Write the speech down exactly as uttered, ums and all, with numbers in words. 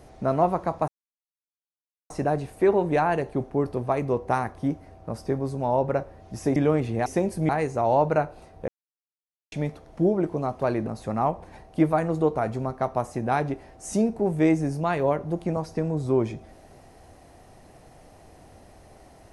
Na nova capacidade ferroviária que o Porto vai dotar aqui, nós temos uma obra de seis bilhões de reais, seiscentos mil reais, a obra é um investimento público na atualidade nacional, que vai nos dotar de uma capacidade cinco vezes maior do que nós temos hoje.